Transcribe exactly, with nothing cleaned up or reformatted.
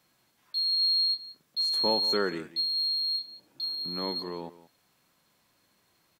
It's twelve thirty. No gruel.